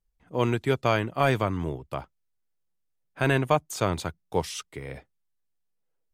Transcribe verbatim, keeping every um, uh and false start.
on nyt jotain aivan muuta. Hänen vatsaansa koskee.